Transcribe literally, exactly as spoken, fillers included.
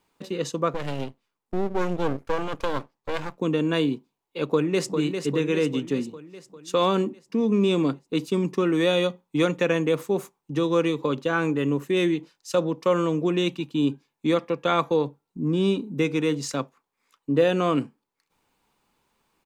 e subaka he huɓol ngol tolnoto e hakkunde nayi e ko lesdi e degereji joyi so on tugnima e cimtol weeyo yontere nde fof jogori ko jangde no feewi sabu tolno nguleki ki yottota ko ni degereji sappo nde noon